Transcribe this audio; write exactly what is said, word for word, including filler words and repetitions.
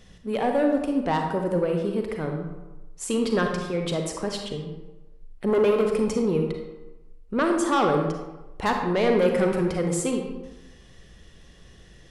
The other, looking back over the way he had come, seemed not to hear Jed's question, and the native continued, "Mine's Holland. Pap and man, they come from Tennessee."